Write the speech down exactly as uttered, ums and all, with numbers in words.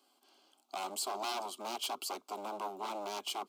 Um, so a lot of those matchups, like the number one matchup